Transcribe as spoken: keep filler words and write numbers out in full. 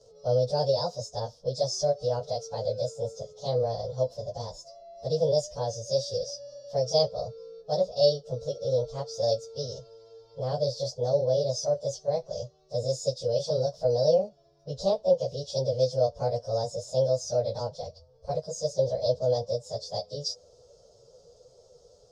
When we draw the alpha stuff, we just sort the objects by their distance to the camera and hope for the best. But even this causes issues. For example, what if A completely encapsulates B? Now there's just no way to sort this correctly. Does this situation look familiar? We can't think of each individual particle as a single sorted object. Particle systems are implemented such that each